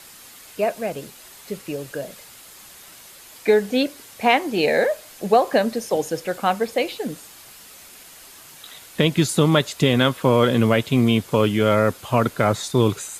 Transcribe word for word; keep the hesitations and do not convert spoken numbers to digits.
Get ready to feel good. Gurdeep Pandya, welcome to Soul Sister Conversations. Thank you so much, Dana, for inviting me for your podcast, Soul